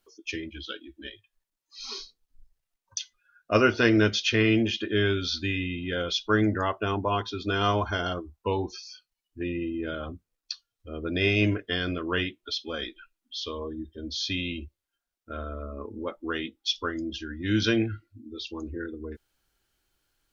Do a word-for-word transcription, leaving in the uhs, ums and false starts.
with the changes that you've made. Other thing that's changed is the uh, spring drop-down boxes now have both the uh, uh, the name and the rate displayed, so you can see uh, what rate springs you're using. This one here, the way